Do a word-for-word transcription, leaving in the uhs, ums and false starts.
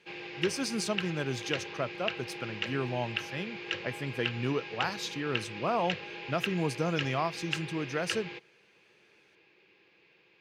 This isn't something that has just crept up. It's been a year-long thing. I think they knew it last year as well. Nothing was done in the offseason to address it.